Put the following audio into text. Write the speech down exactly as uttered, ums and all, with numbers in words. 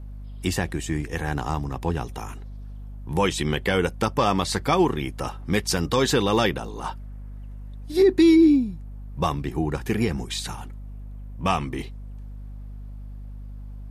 Isä kysyi eräänä aamuna pojaltaan. Voisimme käydä tapaamassa kauriita metsän toisella laidalla. Jipii! Bambi huudahti riemuissaan. Bambi,